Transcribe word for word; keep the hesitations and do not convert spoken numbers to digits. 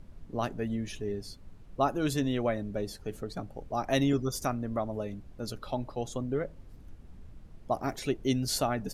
like there usually is. Like there was in the away end, basically, for example. Like any other stand in Bramall Lane, there's a concourse under it. But actually inside the